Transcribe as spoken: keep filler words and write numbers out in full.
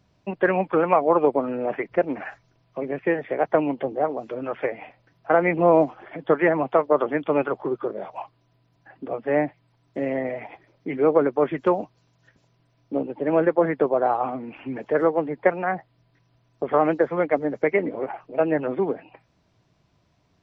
tenemos un problema gordo con la cisterna, porque es que se gasta un montón de agua, entonces no sé. Ahora mismo, estos días hemos estado cuatrocientos metros cúbicos de agua. Entonces, eh, y luego el depósito, donde tenemos el depósito para meterlo con cisternas, pues solamente suben camiones pequeños, grandes no suben.